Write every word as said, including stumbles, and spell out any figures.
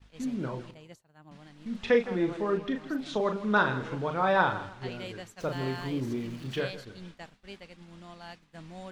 You know, you take me for a different sort of man from what I am, he added, suddenly gloomy and dejected.